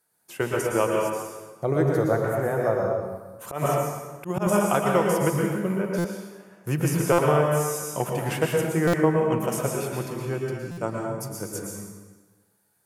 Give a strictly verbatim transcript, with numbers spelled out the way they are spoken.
Schön, dass du da bist. Hallo Victor, danke für die Einladung. Franz, du hast Agilox mitgegründet. Wie bist du damals auf die Geschäftsidee gekommen und was hat dich motiviert, die Planung umzusetzen?